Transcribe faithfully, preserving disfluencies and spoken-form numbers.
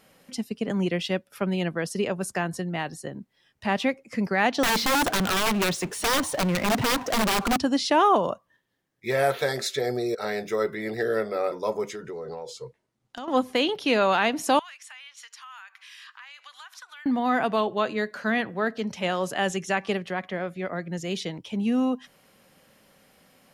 Certificate in Leadership from the University of Wisconsin-Madison. Patrick, congratulations on all of your success and your impact, and welcome to the show. Yeah, thanks, Jamie. I enjoy being here, and I uh, love what you're doing also. Oh, well, thank you. I'm so excited to talk. I would love to learn more about what your current work entails as executive director of your organization. Can you